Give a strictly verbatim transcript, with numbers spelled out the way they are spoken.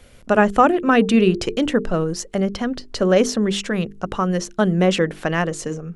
But I thought it my duty to interpose and attempt to lay some restraint upon this unmeasured fanaticism.